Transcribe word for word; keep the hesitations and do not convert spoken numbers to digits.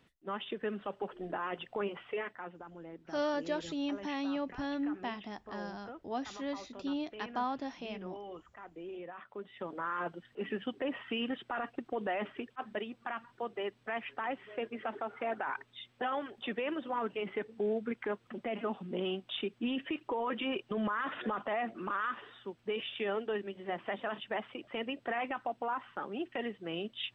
nós tivemos a oportunidade de conhecer a Casa da Mulher Brasileira. 和交心朋友朋把的呃，我是听 about him. Cadeira, ar-condicionados, esses utensílios para que pudesse abrir para poder prestar esse serviço à sociedade. Então, tivemos uma audiência pública anteriormente e ficou de, no máximo, até março deste ano, dois mil e dezessete, ela estivesse sendo entregue à população. Infelizmente,